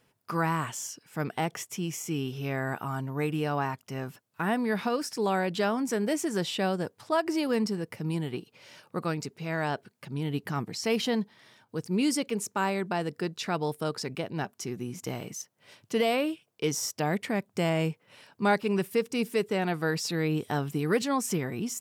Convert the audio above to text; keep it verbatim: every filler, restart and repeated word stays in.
Grass from X T C here on Radioactive. I'm your host, Laura Jones, and this is a show that plugs you into the community. We're going to pair up community conversation with music inspired by the good trouble folks are getting up to these days. Today is Star Trek Day, marking the fifty-fifth anniversary of the original series,